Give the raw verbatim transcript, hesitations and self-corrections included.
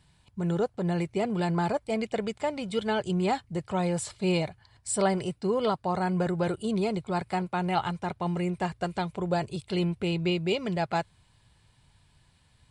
menurut penelitian bulan Maret yang diterbitkan di jurnal ilmiah The Cryosphere. Selain itu, laporan baru-baru ini yang dikeluarkan panel antar pemerintah tentang perubahan iklim P B B mendapat